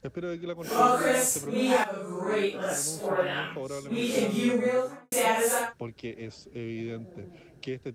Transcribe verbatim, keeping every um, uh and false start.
Espero que la porque es evidente que este